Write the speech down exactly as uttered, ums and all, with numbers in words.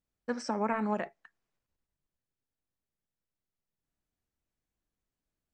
ده بس عبارة عن ورق.